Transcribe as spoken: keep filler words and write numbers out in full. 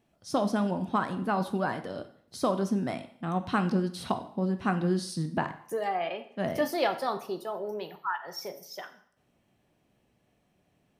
瘦身文化营造出来的瘦就是美，然后胖就是丑，或是胖就是失败。对对，就是有这种体重污名化的现象。